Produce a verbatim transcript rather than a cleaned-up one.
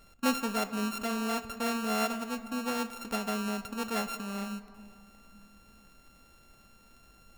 Missus Edmondson left her and Laura to have a few words together and went to the dressing room.